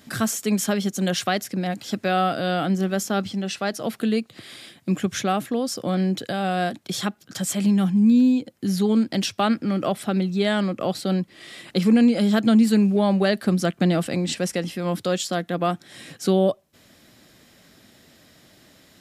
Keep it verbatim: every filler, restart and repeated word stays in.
krasses Ding, das habe ich jetzt in der Schweiz gemerkt. Ich habe ja äh, an Silvester habe ich in der Schweiz aufgelegt, im Club Schlaflos. Und äh, ich habe tatsächlich noch nie so einen entspannten und auch familiären und auch so ein, ich, wurde noch nie, ich hatte noch nie so ein warm Welcome, sagt man ja auf Englisch, ich weiß gar nicht, wie man auf Deutsch sagt, aber so